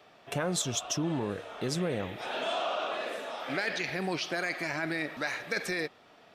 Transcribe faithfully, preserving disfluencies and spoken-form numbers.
Cancer's tumor Israel. وجه مشترک همه وحدت